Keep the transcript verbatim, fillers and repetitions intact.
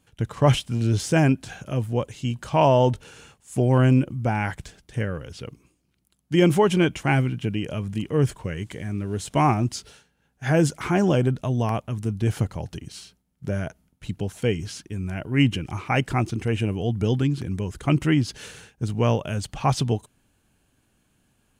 to crush the dissent of what he called foreign-backed terrorism. The unfortunate tragedy of the earthquake and the response has highlighted a lot of the difficulties that people face in that region. A high concentration of old buildings in both countries, as well as possible